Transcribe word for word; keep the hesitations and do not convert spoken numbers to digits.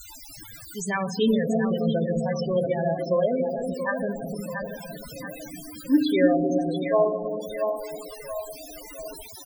He's now a senior at Saint Joseph's High School down in Troy. Each year on December twelfth,